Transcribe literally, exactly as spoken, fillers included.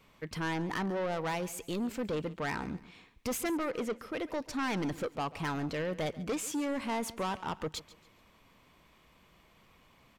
Time, I'm Laura Rice in for David Brown. December is a critical time in the football calendar that this year has brought opportunity.